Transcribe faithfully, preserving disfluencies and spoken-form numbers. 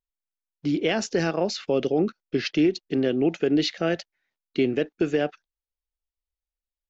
Die erste Herausforderung besteht in der Notwendigkeit, den Wettbewerb